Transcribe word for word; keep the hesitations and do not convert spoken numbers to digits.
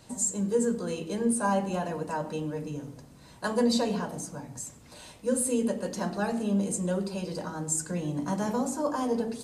invisibly inside the other without being revealed. I'm going to show you how this works. You'll see that the Templar theme is notated on screen, and I've also added a